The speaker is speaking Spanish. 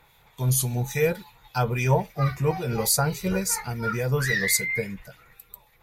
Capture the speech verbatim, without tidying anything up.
Con su mujer abrió un club en Los Ángeles a mediados de los setenta.